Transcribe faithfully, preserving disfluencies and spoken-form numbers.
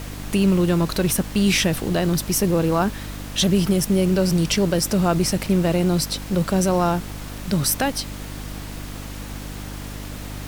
tým ľuďom, o ktorých sa píše v údajnom spise Gorila, že by ich dnes niekto zničil bez toho, aby sa k nim verejnosť dokázala dostať?